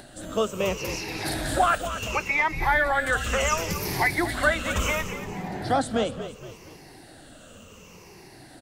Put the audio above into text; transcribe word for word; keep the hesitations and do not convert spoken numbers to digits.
Close the mantis. What? With the Empire on your tail? Are you crazy, kid? Trust me.